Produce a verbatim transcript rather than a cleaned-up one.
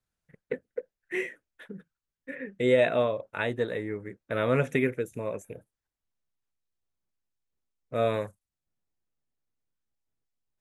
هي اه عايدة الأيوبي، أنا عمال أفتكر في اسمها أصلا. اه